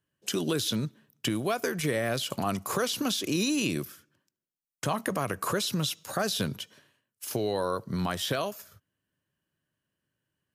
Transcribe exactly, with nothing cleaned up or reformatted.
to listen to Weather Jazz on Christmas Eve. Talk about a Christmas present for myself,